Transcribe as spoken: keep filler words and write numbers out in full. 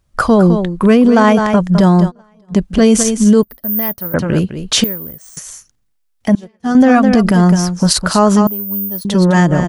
Cold, grey light of dawn, the place looked unutterably cheerless, and the thunder of the guns was causing the windows to rattle.